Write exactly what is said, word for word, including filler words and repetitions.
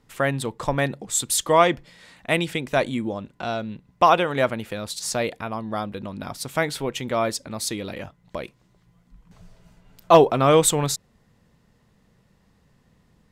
friends or comment or subscribe, anything that you want. Um, but I don't really have anything else to say, and I'm rambling on now. So thanks for watching, guys, and I'll see you later. Bye. Oh, and I also want to